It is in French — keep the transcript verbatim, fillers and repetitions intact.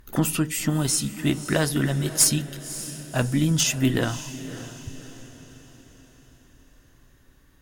La construction est située place de la Metzig à Blinchwiller.